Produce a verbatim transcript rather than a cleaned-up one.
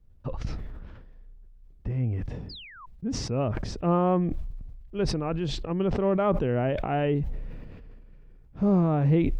Oh. Dang it. This sucks. Um, listen, I just I'm gonna throw it out there. I I, oh, I hate